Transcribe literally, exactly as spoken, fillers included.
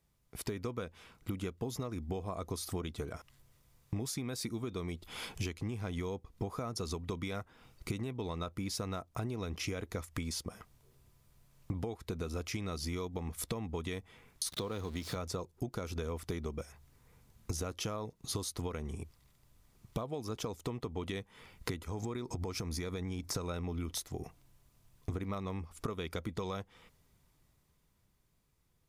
V tej dobe ľudia poznali Boha ako stvoriteľa. Musíme si uvedomiť, že kniha Jób pochádza z obdobia, keď nebola napísaná ani len čiarka v písme. Boh teda začína s Jóbom v tom bode, z ktorého vychádzal u každého v tej dobe. Začal zo stvorení. Pavol začal v tomto bode, keď hovoril o Božom zjavení celému ľudstvu. V Rimanom v prvej kapitole